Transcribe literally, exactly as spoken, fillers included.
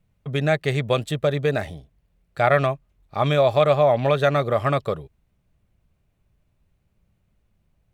ବିନା କେହି ବଞ୍ଚିପାରିବେ ନାହିଁ, କାରଣ ଆମେ ଅହରହ ଅମ୍ଳଜାନ ଗ୍ରହଣ କରୁ ।